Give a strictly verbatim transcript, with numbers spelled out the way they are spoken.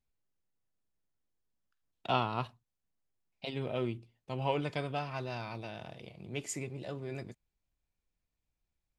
اه حلو قوي. طب هقول لك انا بقى على على يعني ميكس جميل قوي انك